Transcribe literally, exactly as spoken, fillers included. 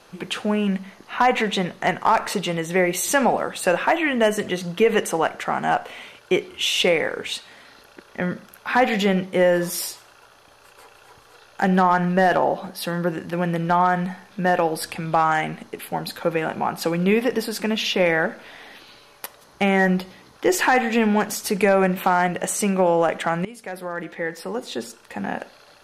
between hydrogen and oxygen is very similar. So the hydrogen doesn't just give its electron up, it shares. And hydrogen is a non-metal. So remember that when the non-metals combine, it forms covalent bonds. So we knew that this was going to share. And this hydrogen wants to go and find a single electron. These guys were already paired, so let's just kind of